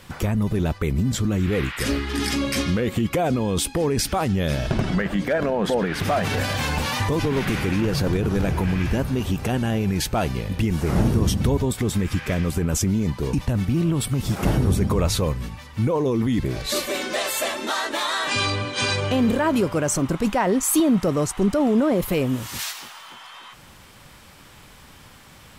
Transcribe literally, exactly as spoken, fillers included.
Mexicano de la península ibérica. Mexicanos por España. Mexicanos por España. Todo lo que querías saber de la comunidad mexicana en España. Bienvenidos todos los mexicanos de nacimiento y también los mexicanos de corazón. No lo olvides. En Radio Corazón Tropical ciento dos punto uno F M.